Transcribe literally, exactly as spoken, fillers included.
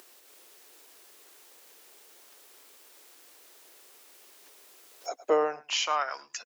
A burnt child